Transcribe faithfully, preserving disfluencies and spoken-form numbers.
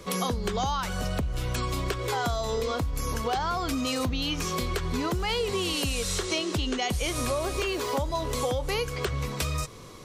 A lot. Well, well, newbies, you may be thinking that is Rosie homophobic?